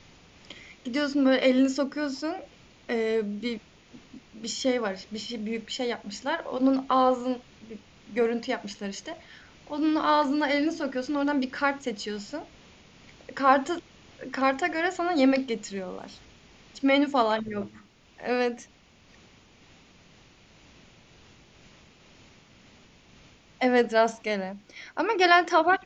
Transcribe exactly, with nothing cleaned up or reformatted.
Gidiyorsun böyle elini sokuyorsun. Ee, bir bir şey var. Bir şey büyük bir şey yapmışlar. Onun ağzın bir görüntü yapmışlar işte. Onun ağzına elini sokuyorsun. Oradan bir kart seçiyorsun. Kartı karta göre sana yemek getiriyorlar. Hiç menü falan yok. Evet. Evet, rastgele. Ama gelen tabak